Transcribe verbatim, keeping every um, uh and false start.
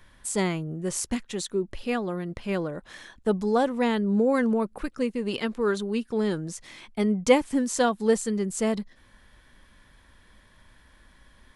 sang. The spectres grew paler and paler. The blood ran more and more quickly through the emperor's weak limbs, and Death himself listened and said,